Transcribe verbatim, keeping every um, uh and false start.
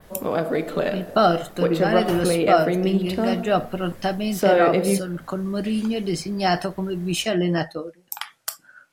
Il porto rivale dello Sporting ingaggiò prontamente Robson, con Mourinho designato come vice allenatore.